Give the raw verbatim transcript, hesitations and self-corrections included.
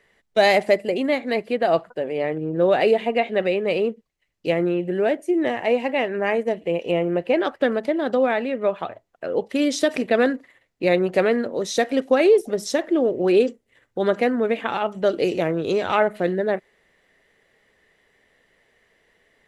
ف... فتلاقينا احنا كده اكتر، يعني اللي هو اي حاجة احنا بقينا ايه. يعني دلوقتي ان اي حاجة انا عايزة في- يعني مكان، اكتر مكان هدور عليه الراحة. اوكي الشكل كمان، يعني كمان الشكل كويس، بس شكل و- وايه، ومكان مريح افضل ايه، يعني ايه اعرف ان انا